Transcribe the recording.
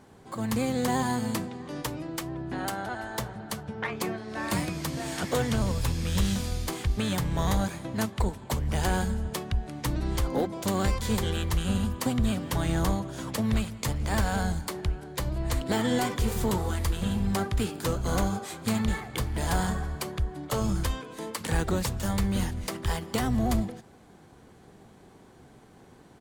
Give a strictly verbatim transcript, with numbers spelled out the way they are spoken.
Kondela. Oh love me, mi amor, nakukunda. Upo akilini, kwenye moyo umetanda. Lala kifuani, mapigo oh yanidunda. Oh, dragostamia Adamu.